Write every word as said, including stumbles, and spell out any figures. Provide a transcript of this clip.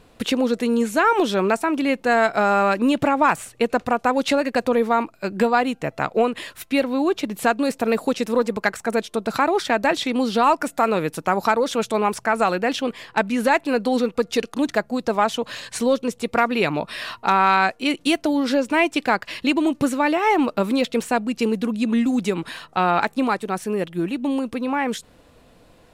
почему же ты не замужем, на самом деле это э, не про вас, это про того человека, который вам говорит это. Он в первую очередь, с одной стороны, хочет вроде бы как сказать что-то хорошее, а дальше ему жалко становится того хорошего, что он вам сказал, и дальше он обязательно должен подчеркнуть какую-то вашу сложность и проблему. А, и это уже, знаете как, либо мы позволяем внешним событиям и другим людям а, отнимать у нас энергию, либо мы понимаем, что